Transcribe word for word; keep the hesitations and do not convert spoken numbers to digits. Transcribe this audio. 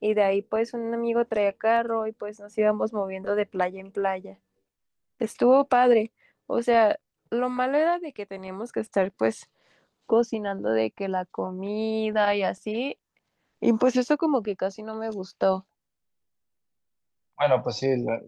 y de ahí pues un amigo traía carro y pues nos íbamos moviendo de playa en playa. Estuvo padre, o sea, lo malo era de que teníamos que estar pues cocinando de que la comida y así, y pues eso como que casi no me gustó. Bueno, pues sí, la-